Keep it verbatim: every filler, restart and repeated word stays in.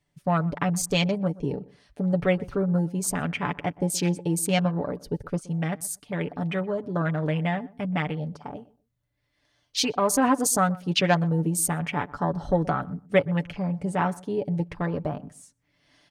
performed I'm Standing With You from the Breakthrough Movie soundtrack at this year's A C M Awards with Chrissy Metz, Carrie Underwood, Lauren Elena, and Maddie and Tay. She also has a song featured on the movie's soundtrack called Hold On, written with Karen Kozowski and Victoria Banks.